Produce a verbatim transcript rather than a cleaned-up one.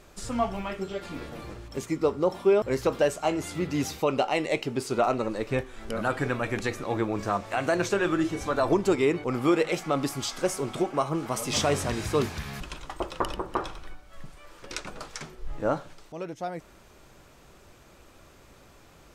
Das ist mal, wo Michael Jackson gefilmt wird. Es geht, glaube ich, noch früher. Und ich glaube, da ist eine Suite, die ist von der einen Ecke bis zu der anderen Ecke. Ja. Und da könnte Michael Jackson auch gewohnt haben. An deiner Stelle würde ich jetzt mal da runtergehen und würde echt mal ein bisschen Stress und Druck machen, was die Scheiße eigentlich soll. Ja? Mal Leute, try